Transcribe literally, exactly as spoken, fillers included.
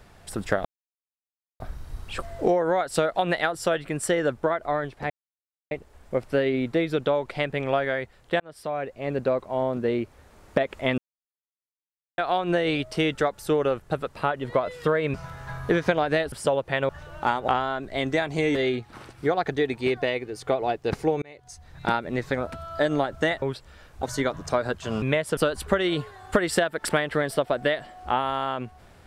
to the trailer. Alright, so on the outside you can see the bright orange paint with the Diesel Dog Camping logo down the side and the dog on the back and on the teardrop sort of pivot part you've got three, everything like that, solar panel, um, um, and down here the, you got like a dirty gear bag that's got like the floor mats um, and everything in like that. Obviously you got the tow hitch and massive, so it's pretty pretty self-explanatory and stuff like that. Um,